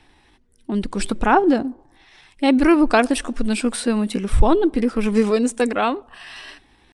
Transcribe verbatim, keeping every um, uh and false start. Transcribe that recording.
Он такой, что правда? Я беру его карточку, подношу к своему телефону, перехожу в его Инстаграм,